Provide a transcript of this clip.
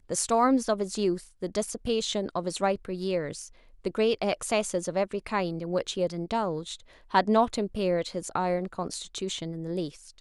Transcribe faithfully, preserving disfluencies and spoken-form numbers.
The storms of his youth, the dissipation of his riper years, the great excesses of every kind in which he had indulged, had not impaired his iron constitution in the least.